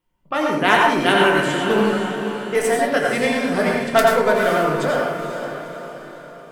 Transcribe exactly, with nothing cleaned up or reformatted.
तपाईँ राति राम्ररी सुत्नुहुन्छ, त्यसैले त दिनैभरि छटको गरिरहनुहुन्छ।